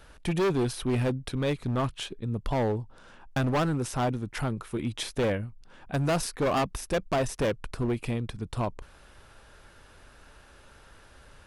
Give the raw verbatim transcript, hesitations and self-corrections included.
To do this, we had to make a notch in the pole, and one in the side of the trunk for each stair, and thus go up step by step till we came to the top.